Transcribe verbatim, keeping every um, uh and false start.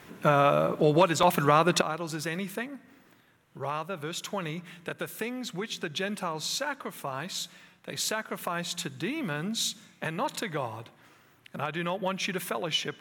uh, or what is offered rather to idols is anything. Rather, verse twenty, that the things which the Gentiles sacrifice, they sacrifice to demons and not to God. And I do not want you to fellowship